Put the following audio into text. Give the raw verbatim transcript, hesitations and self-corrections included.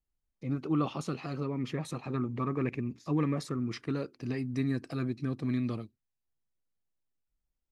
يعني انت تقول لو حصل حاجه، طبعا مش هيحصل حاجه للدرجه، لكن اول ما يحصل المشكله تلاقي الدنيا اتقلبت مية وتمانين درجه.